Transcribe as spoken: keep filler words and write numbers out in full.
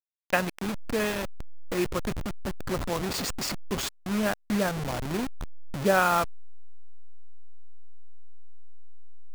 ανοιχτείται υποτίθεται ότι θα κυκλοφορήσει στις είκοσι μία Ιανουαρίου για